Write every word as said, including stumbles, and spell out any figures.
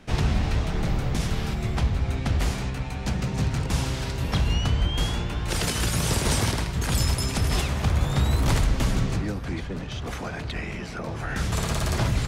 You'll be finished before the day is over.